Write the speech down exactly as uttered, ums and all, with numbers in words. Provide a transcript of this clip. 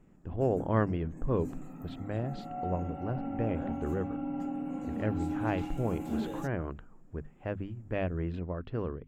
The whole army of Pope was massed along the left bank of the river, and every high point was crowned with heavy batteries of artillery.